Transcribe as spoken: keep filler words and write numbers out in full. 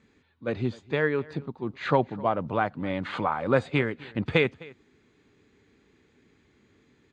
let his stereotypical trope about a black man fly. Let's hear it and pay it.